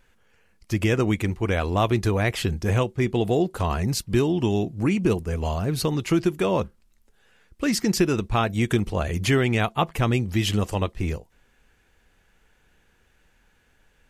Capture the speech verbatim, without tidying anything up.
Together we can put our love into action to help people of all kinds build or rebuild their lives on the truth of God. Please consider the part you can play during our upcoming Visionathon appeal.